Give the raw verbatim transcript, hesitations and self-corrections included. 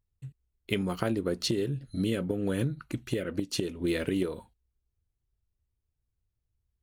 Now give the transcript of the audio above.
I mwaka alip acel mia abongwen ki pyera abicel wiye aryo